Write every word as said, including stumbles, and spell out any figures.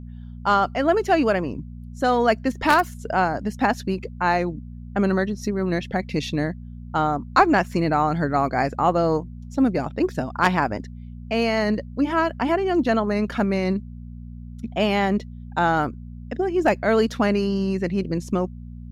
Uh, and let me tell you what I mean. So like this past uh, this past week, I am an emergency room nurse practitioner. Um, I've not seen it all and heard it all, guys, although some of y'all think so. I haven't. And we had I had a young gentleman come in, and um, I feel like he's like early twenties, and he'd been smoking.